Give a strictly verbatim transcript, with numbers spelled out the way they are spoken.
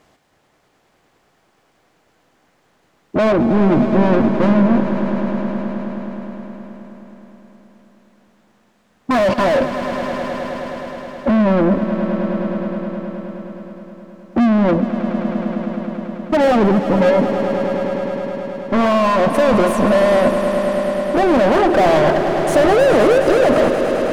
そうですね。でもなんかそれでもいいのか